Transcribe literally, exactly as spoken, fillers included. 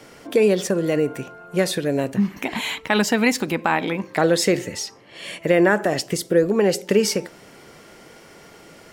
Και η Έλσα Δουλιανίτη. Γεια σου, Ρενάτα. Καλώς σε βρίσκω και πάλι. Καλώς ήρθες. Ρενάτα, στις προηγούμενες τρεις εκ...